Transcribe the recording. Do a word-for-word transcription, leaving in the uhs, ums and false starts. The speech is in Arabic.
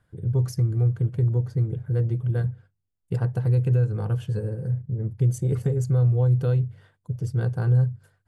بوكسنج، ممكن كيك بوكسنج، الحاجات دي كلها. في حتى حاجة كده زي معرفش، يمكن سي اسمها مواي تاي، كنت سمعت عنها.